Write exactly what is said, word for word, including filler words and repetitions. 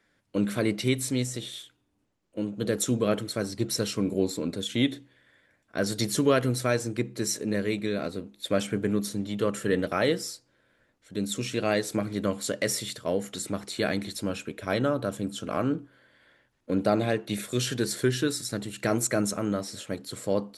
Und qualitätsmäßig und mit der Zubereitungsweise gibt es da schon einen großen Unterschied. Also die Zubereitungsweisen gibt es in der Regel, also zum Beispiel benutzen die dort für den Reis, für den Sushi-Reis machen die noch so Essig drauf. Das macht hier eigentlich zum Beispiel keiner, da fängt es schon an. Und dann halt die Frische des Fisches ist natürlich ganz, ganz anders. Es schmeckt sofort